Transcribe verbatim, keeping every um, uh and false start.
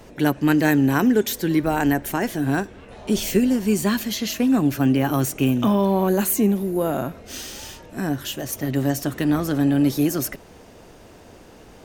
Glaubt man deinem Namen, lutschst du lieber an der Pfeife, hä? Ich fühle, wie saphische Schwingungen von dir ausgehen. Oh, lass sie in Ruhe. Ach, Schwester, du wärst doch genauso, wenn du nicht Jesus...